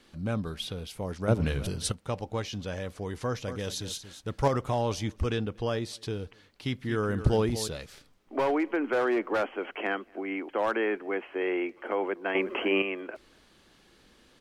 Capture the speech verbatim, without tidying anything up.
members uh, as far as revenue. Mm-hmm. So a couple of questions I have for you. First, I guess, is the protocols you've put into place to keep your employees safe. Well, we've been very aggressive, Kemp. We started with a COVID nineteen